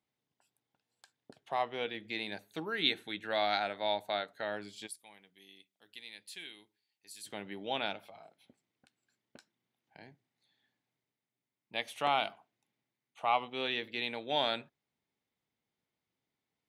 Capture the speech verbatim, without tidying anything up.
the probability of getting a three if we draw out of all five cards is just going to be, or getting a two is just going to be one out of five. Okay. Next trial. Probability of getting a one